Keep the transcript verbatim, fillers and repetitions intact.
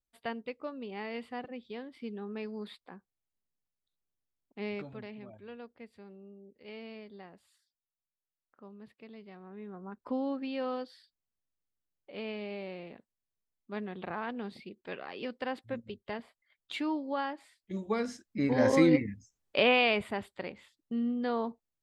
bastante comida de esa región, si no me gusta. Eh, por ¿Cómo ejemplo, cuál? lo que son eh, las, ¿cómo es que le llama mi mamá? Cubios. eh, bueno, el rábano sí, pero hay otras pepitas, chuguas. Uvas y las Uy, ibias. esas tres. No.